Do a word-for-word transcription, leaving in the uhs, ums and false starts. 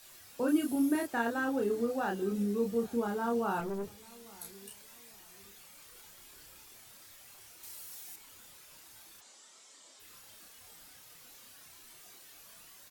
Onígun mẹ́ta aláwọ̀ ewé wà lórí róbótó aláwọ̀ aró.